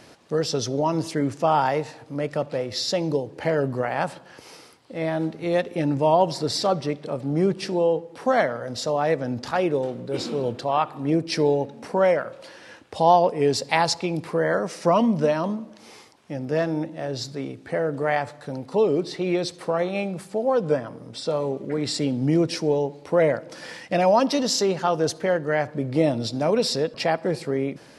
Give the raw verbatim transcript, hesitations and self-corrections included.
Verses one through five make up a single paragraph, and it involves the subject of mutual prayer. And so I have entitled this little talk, Mutual Prayer. Paul is asking prayer from them, and then as the paragraph concludes, he is praying for them. So we see mutual prayer. And I want you to see how this paragraph begins. Notice it, chapter three,